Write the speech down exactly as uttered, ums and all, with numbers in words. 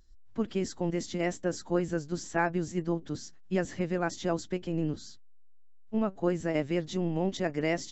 Por que escondeste estas coisas dos sábios e doutos, e as revelaste aos pequeninos? Uma coisa é ver de um monte agreste